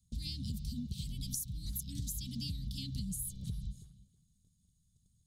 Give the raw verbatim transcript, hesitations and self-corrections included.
program of competitive sports on our state-of-the-art campus.